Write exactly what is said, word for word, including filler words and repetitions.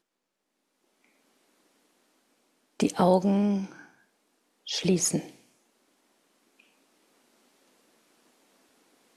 die Augen schließen.